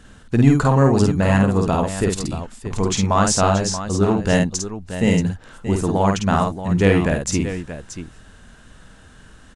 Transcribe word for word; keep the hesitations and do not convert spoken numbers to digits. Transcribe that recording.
The newcomer was a man of about fifty, approaching my size, a little bent, thin, with a large mouth and very bad teeth.